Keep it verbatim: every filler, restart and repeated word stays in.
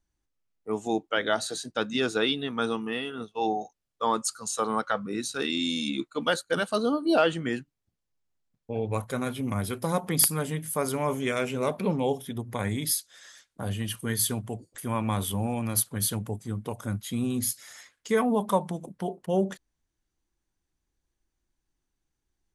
Eu vou pegar sessenta dias aí, né? Mais ou menos. Vou dar uma descansada na cabeça. E o que eu mais quero é fazer uma viagem mesmo. Pô, bacana demais. Eu tava pensando a gente fazer uma viagem lá pelo norte do país, a gente conhecer um pouquinho o Amazonas, conhecer um pouquinho o Tocantins, que é um local pouco, pou- pouco